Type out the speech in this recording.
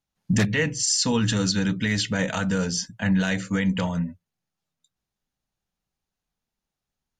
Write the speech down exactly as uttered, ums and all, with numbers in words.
The dead soldiers were replaced by others, and life went on.